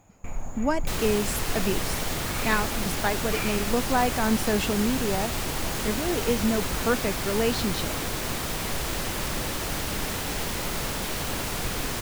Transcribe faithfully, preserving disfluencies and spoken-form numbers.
What is abuse? Now, despite what it may look like on social media, there really is no perfect relationship.